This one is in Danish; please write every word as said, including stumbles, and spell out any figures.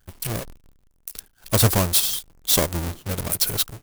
Ja. Og så får han sådan, hvad det var i tasken.